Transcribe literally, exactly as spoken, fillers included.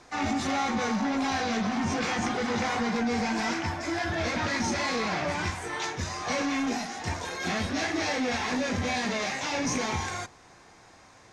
Visual del journal, le dit c'est parce que nous avons donné Ghana. Et Pessel, et oui, la première année frère Aïssa.